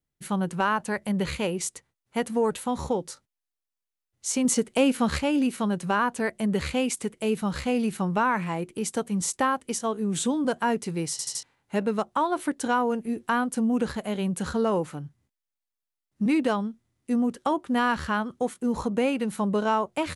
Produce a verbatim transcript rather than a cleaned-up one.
van het water en de geest, het woord van God. Sinds het evangelie van het water en de geest het evangelie van waarheid is dat in staat is al uw zonden uit te wissen, hebben we alle vertrouwen u aan te moedigen erin te geloven. Nu dan, u moet ook nagaan of uw gebeden van berouw echt